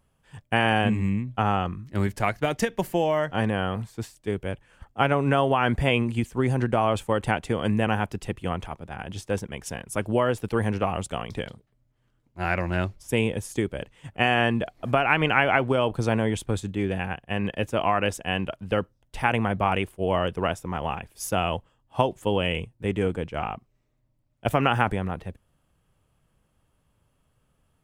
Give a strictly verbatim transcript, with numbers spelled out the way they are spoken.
And mm-hmm. um, and we've talked about tip before. I know. It's so stupid. I don't know why I'm paying you three hundred dollars for a tattoo and then I have to tip you on top of that. It just doesn't make sense. Like, where is the three hundred dollars going to? I don't know. See, it's stupid. And but I mean, I, I will because I know you're supposed to do that. And it's an artist and they're tatting my body for the rest of my life. So hopefully they do a good job. If I'm not happy, I'm not tipping.